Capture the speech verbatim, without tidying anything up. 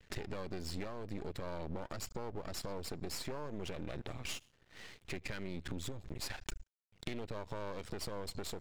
تعداد زیادی اتاق با اسباب و اساس بسیار مجلل داشت که کمی تو ذوق میزد. این اتاقها اختصاص به